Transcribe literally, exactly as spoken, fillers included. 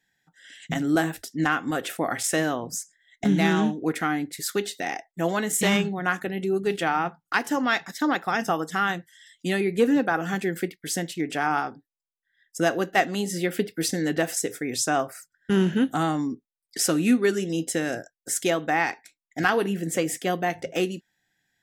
and left not much for ourselves. And mm-hmm. now we're trying to switch that. No one is saying yeah. we're not going to do a good job. I tell my I tell my clients all the time, you know, you're giving about one hundred fifty percent to your job. So that what that means is you're fifty percent in the deficit for yourself. Mm-hmm. Um, so you really need to scale back. And I would even say scale back to eighty